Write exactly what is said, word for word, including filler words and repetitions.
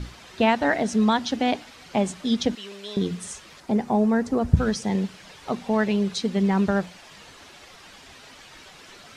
Gather as much of it as each of you needs, an omer to a person according to the number of